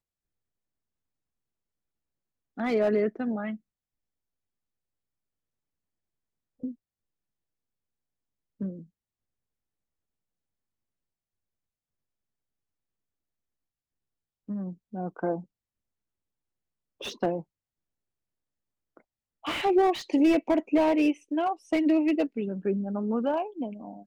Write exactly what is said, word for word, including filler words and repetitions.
Ai, olha, eu também. Hum. Hum, ok, gostei. Ah, eu acho que devia partilhar isso. Não, sem dúvida, por exemplo, eu ainda não mudei, ainda não.